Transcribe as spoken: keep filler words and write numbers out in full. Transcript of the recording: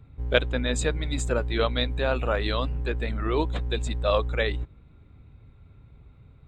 Pertenece administrativamente al raión de Temriuk del citado krai.